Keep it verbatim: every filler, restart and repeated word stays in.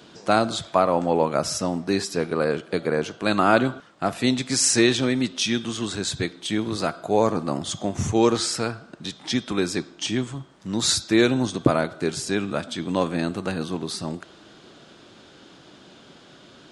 para a homologação deste egrégio plenário, a fim de que sejam emitidos os respectivos acórdãos com força de título executivo, nos termos do parágrafo terceiro do artigo noventa da Resolução